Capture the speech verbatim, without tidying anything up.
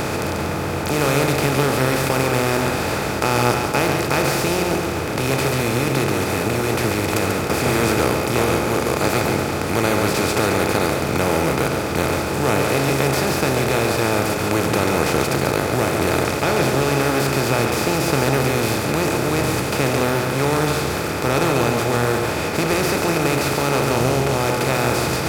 you know, Andy Kindler, very funny man. Uh, I, I've seen the interview you did with him. You interviewed him a few years ago. Yeah, I think when I was just starting to kind of know him a bit. Yeah. Right, and, you, and since then you guys have... We've done more shows together. Right, yeah. I was really nervous because I'd seen some interviews with, with Kindler, yours, but other ones where he basically makes fun of the whole podcast